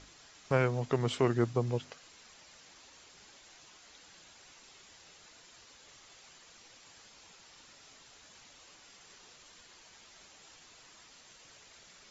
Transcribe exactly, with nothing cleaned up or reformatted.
ايوه ممكن مشهور جدا برضه.